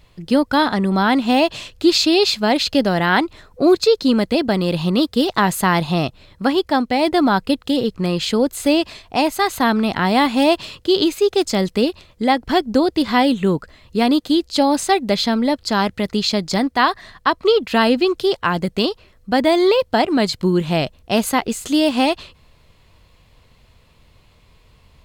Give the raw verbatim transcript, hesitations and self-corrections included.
विशेषज्ञों का अनुमान है कि शेष वर्ष के दौरान ऊंची कीमतें बने रहने के आसार हैं। वहीं कंपेयर द मार्केट के एक नए शोध से ऐसा सामने आया है कि इसी के चलते लगभग दो तिहाई लोग यानी कि चौसठ दशमलव चार प्रतिशत जनता अपनी ड्राइविंग की आदतें बदलने पर मजबूर है। ऐसा इसलिए है